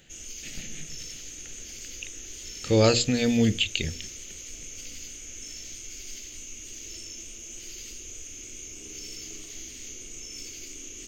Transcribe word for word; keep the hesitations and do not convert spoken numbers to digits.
классные мультики.